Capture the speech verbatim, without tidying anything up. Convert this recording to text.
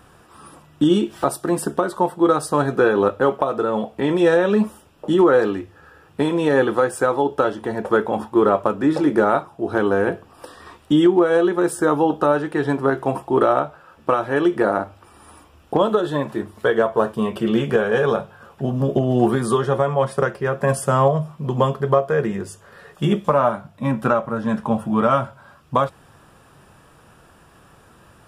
E as principais configurações dela é o padrão N L e o L. N L vai ser a voltagem que a gente vai configurar para desligar o relé. E o L vai ser a voltagem que a gente vai configurar para religar. Quando a gente pegar a plaquinha que liga ela, o, o visor já vai mostrar aqui a tensão do banco de baterias. E para entrar para a gente configurar, basta...